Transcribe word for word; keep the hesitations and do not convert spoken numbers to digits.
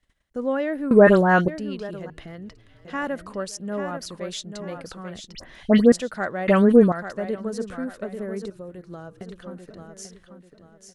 The lawyer who read aloud the deed he had penned had, of course, no observation to make upon it, and Mister Cartwright only remarked that it was a proof of very devoted love and confidence.